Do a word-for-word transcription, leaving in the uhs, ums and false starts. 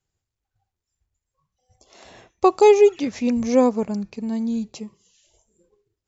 покажите фильм жаворонки на нити